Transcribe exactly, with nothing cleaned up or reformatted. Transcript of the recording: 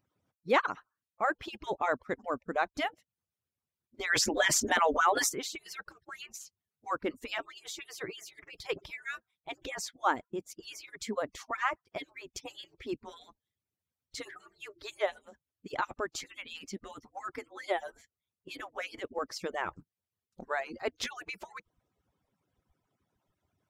Yeah, our people are pr- more productive. There's less mental wellness issues or complaints. Work and family issues are easier to be taken care of. And guess what? It's easier to attract and retain people to whom you give the opportunity to both work and live in a way that works for them, right? Uh, Julie, before we